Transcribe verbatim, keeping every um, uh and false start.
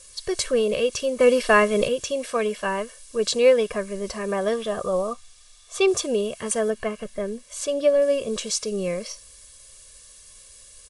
Between eighteen thirty-five and eighteen forty-five, which nearly cover the time I lived at Lowell, seem to me, as I look back at them, singularly interesting years.